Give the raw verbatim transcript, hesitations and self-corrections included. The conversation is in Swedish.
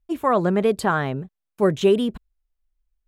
for a limited time. For J D